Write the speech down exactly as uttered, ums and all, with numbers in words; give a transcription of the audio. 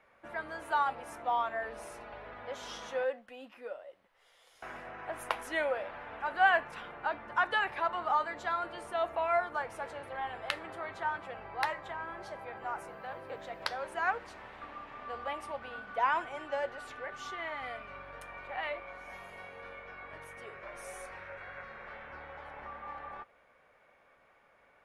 from the zombie spawners. This should be good. Let's do it. I've done a, a, I've done a couple of other challenges so far, like such as the random inventory challenge and glider challenge. If you have not seen those, go check those out. The links will be down in the description. Okay, let's do this.